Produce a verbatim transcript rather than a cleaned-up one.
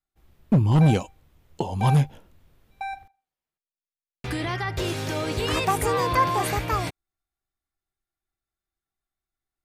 間宮あまね。私にとって世界